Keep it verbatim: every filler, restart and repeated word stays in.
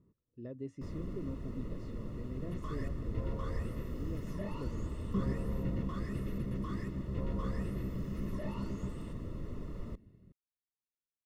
La decisión de no publicación deberá ser aprobada por el día cinco de